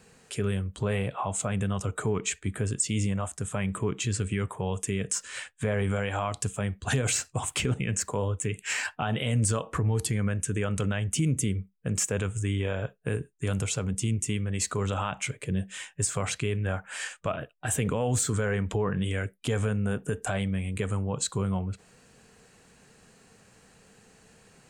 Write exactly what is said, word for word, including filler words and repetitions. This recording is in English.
Killian play, I'll find another coach, because it's easy enough to find coaches of your quality. It's very, very hard to find players of Killian's quality, and ends up promoting him into the under nineteen team instead of the uh, the, the under seventeen team, and he scores a hat-trick in his first game there. But I think also very important here, given the, the timing and given what's going on with